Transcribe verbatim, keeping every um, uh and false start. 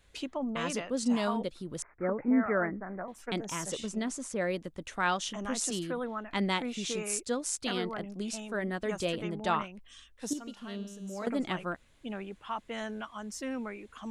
People made as it, it was known that he was still in Durham, and as issue. it was necessary that the trial should and proceed, really and that he should still stand at least for another day in the dock, he became more than like, ever. You know, you pop in on Zoom or you come